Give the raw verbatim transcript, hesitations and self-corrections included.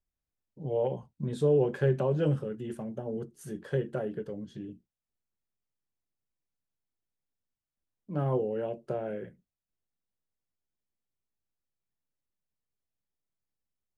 我，你说我可以到任何地方，但我只可以带一个东西，那我要带